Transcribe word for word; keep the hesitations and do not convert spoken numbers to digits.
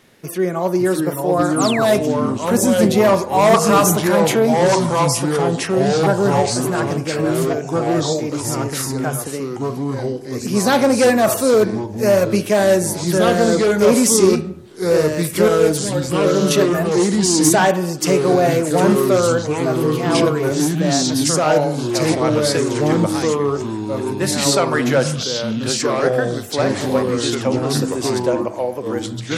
Three and all the years before, unlike prisons and jails all across the country, all across the country, Gregory Holt is not going to get enough food. Gregory Holt is not going to get custody. He's not going to get enough food uh, because he's not going to get enough A D C. Food. Uh, because shipment decided to take away uh, one third of the calories that Mister Holt take away. This is summary judgment. Does your record reflect what you just told us that this is done to all the prisoners?